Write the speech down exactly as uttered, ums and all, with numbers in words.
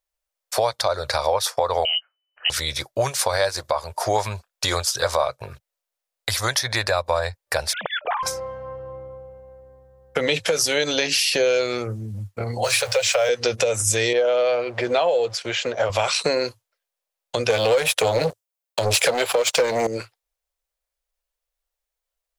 Vorteile und Herausforderungen sowie die unvorhersehbaren Kurven, die uns erwarten. Ich wünsche dir dabei ganz viel Spaß. Für mich persönlich äh, ich unterscheide da sehr genau zwischen Erwachen und Erleuchtung. Und ich kann mir vorstellen,